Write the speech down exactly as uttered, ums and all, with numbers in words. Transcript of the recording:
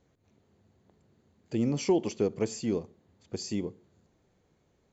ты не нашел то что я просила спасибо